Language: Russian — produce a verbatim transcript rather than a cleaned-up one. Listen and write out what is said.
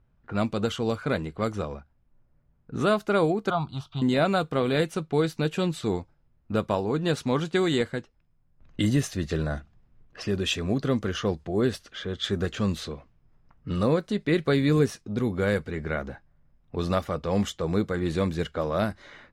К нам подошел охранник вокзала. «Завтра утром из Пиньяна отправляется поезд на Чонсу. До полудня сможете уехать». И действительно, следующим утром пришел поезд, шедший до Чонсу. Но теперь появилась другая преграда. Узнав о том, что мы повезем зеркала,